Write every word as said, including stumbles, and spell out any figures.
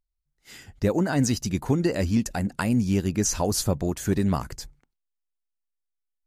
Der uneinsichtige Kunde erhielt ein einjähriges Hausverbot für den Markt.